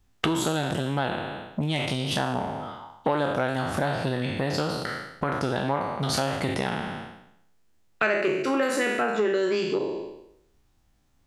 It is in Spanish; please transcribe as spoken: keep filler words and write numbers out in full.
Tú solo entre el mar, niña a quien llamo, ola para el naufragio de mis besos, puerto de amor, no sabes que te amo. Para que tú lo sepas, yo lo digo.